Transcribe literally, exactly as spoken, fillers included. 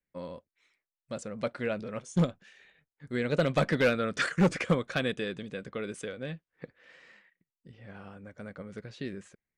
まあそのバックグラウンドの、その上の方のバックグラウンドのところとかも兼ねてみたいなところですよね。いやー、なかなか難しいです。